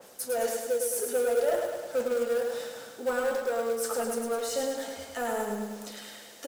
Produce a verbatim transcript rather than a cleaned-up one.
with this Reveda, Reveda Wild Rose Cleansing Lotion. Um,